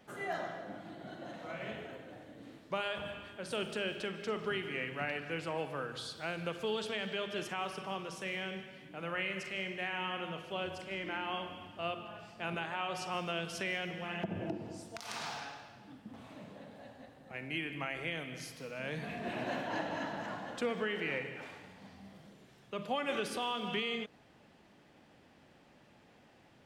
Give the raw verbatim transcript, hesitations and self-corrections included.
Right? But, so to, to, to abbreviate, right, there's a whole verse. And the foolish man built his house upon the sand, and the rains came down, and the floods came out, up, and the house on the sand went splat. I needed my hands today. To abbreviate. The point of the song being